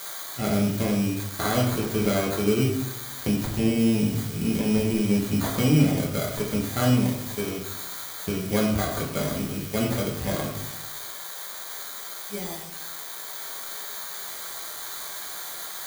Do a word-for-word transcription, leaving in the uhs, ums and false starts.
and from five to two thousand, continue, or maybe even consuming all of that to confine it to, to one pocket down, one set of cloth. Yeah.